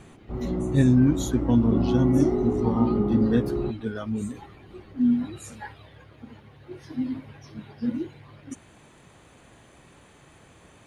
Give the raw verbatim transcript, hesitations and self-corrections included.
Elle n'eut cependant jamais pouvoir d'émettre de la monnaie.